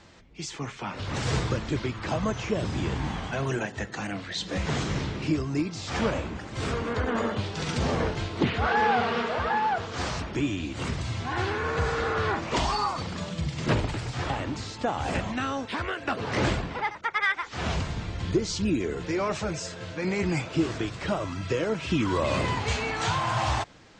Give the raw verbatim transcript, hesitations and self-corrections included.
is for fun. But to become a champion, I would like that kind of respect. He'll need strength, speed, and style. And now, hammer them! This year, the orphans, they need me. He'll become their hero.